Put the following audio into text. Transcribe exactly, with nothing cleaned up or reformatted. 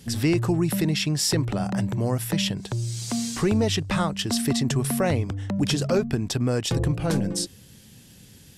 makes vehicle refinishing simpler and more efficient. Pre-measured pouches fit into a frame which is open to merge the components.